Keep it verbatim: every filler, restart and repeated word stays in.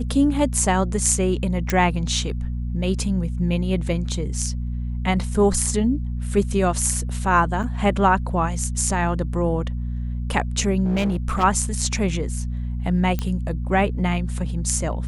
The king had sailed the sea in a dragon ship, meeting with many adventures, and Thorsten, Frithjof's father, had likewise sailed abroad, capturing many priceless treasures and making a great name for himself.